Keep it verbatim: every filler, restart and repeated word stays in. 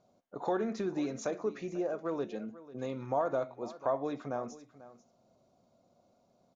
According to the Encyclopedia of Religion, the name Marduk was probably pronounced